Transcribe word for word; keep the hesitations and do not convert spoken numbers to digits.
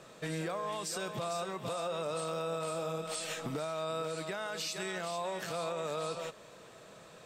یا سپر بر برگشتی آخر